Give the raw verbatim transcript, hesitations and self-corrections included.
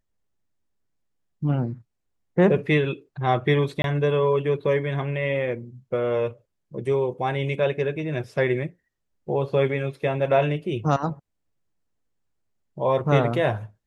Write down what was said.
हम्म। फिर। तो फिर, हाँ, फिर उसके अंदर वो जो सोयाबीन हमने अ, जो पानी निकाल के रखी थी ना साइड में, वो सोयाबीन उसके अंदर डालने की। हाँ और फिर हाँ। क्या,